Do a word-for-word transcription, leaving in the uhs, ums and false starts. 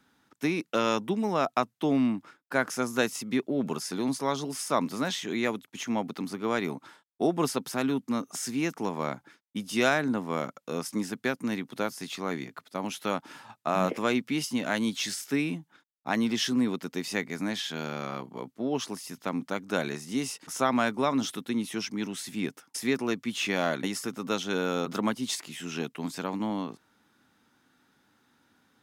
Ты э, думала о том, как создать себе образ, или он сложился сам? Ты знаешь, я вот почему об этом заговорил. Образ абсолютно светлого, идеального, э, с незапятнанной репутацией человека. Потому что а, твои песни, они чисты, они лишены вот этой всякой, знаешь, э, пошлости там и так далее. Здесь самое главное, что ты несешь миру свет. Светлая печаль. Если это даже драматический сюжет, то он все равно